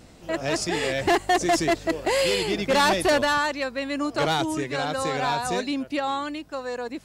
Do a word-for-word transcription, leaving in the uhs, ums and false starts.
Eh sì, eh. sì, sì. Vieni, vieni grazie a Dario, benvenuto grazie, a Fulvio, grazie, allora, grazie. Olimpionico, vero di